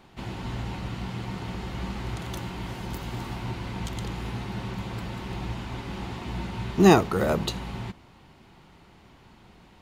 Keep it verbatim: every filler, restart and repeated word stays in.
Now grabbed.